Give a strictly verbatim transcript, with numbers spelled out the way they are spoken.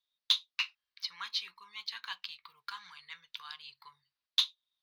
Kimwe ekihikumi eky'akakiikuro kamwe n'emitwaro ikumi.